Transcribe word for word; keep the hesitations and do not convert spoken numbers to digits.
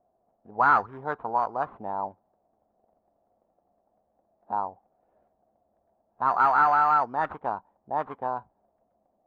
Wow, he hurts a lot less now. Ow. Ow, ow, ow, ow, ow, Magicka, Magicka.